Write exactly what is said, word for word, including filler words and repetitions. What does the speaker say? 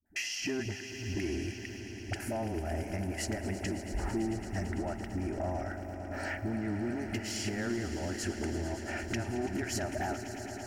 should be to fall away and you step into who and what you are. When you're willing to share your voice with the world, to hold yourself out